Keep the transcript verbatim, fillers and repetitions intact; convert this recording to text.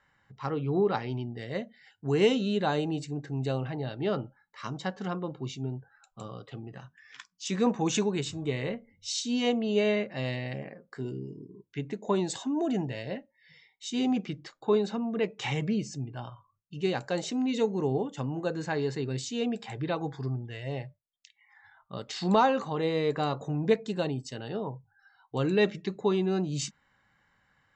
바로 요 라인인데 왜 이 라인이 지금 등장을 하냐면 다음 차트를 한번 보시면 어, 됩니다. 지금 보시고 계신 게 씨엠이의 에, 그 비트코인 선물인데 씨엠이 비트코인 선물의 갭이 있습니다. 이게 약간 심리적으로 전문가들 사이에서 이걸 씨엠이 갭이라고 부르는데 어, 주말 거래가 공백 기간이 있잖아요. 원래 비트코인은 이십